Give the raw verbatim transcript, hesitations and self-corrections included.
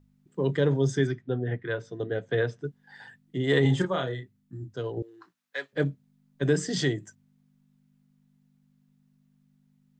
Eu quero vocês aqui na minha recreação, na minha festa, e a gente vai. Então, é, é, é desse jeito.